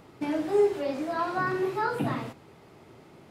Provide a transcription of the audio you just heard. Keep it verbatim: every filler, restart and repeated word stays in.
There were bridges all along the hillside.